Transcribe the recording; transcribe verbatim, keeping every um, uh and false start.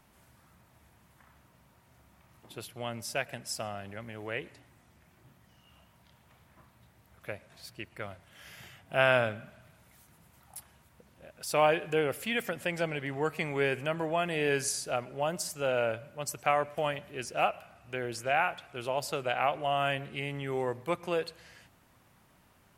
Just one second sign. Do you want me to wait? Okay, just keep going. Uh, so I, there are a few different things I'm going to be working with. Number one is um, once the once the PowerPoint is up, there's that. There's also the outline in your booklet.